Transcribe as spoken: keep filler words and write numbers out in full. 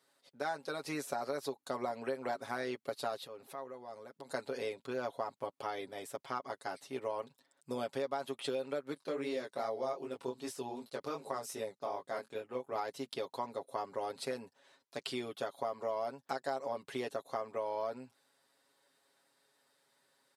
ด้านเจ้าหน้าที่สาธารณสุขกำลังเร่งรัดให้ประชาชนเฝ้าระวังและป้องกันตัวเองเพื่อความปลอดภัยในสภาพอากาศที่ร้อนหน่วยพยาบาลฉุกเฉินรัฐวิกตอเรียกล่าวว่าอุณหภูมิที่สูงจะเพิ่มความเสี่ยงต่อการเกิดโรคร้ายที่เกี่ยวข้องกับความร้อนเช่นตะคริวจากความร้อนอาการอ่อนเพลียจากความร้อน